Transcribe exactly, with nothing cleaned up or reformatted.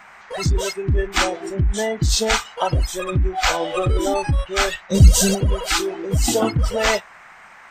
Pussy looking good, love to make sure I'm feeling you on the low, yeah. It's in the it's so clear.